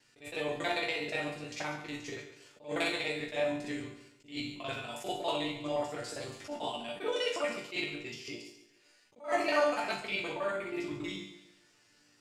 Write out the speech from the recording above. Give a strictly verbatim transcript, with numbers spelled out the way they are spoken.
or relegated down to the Championship, or relegated down to the, I don't know, Football League North or South. Come on now, who are they trying to kid with this shit? Guardiola has been a worthy little wee.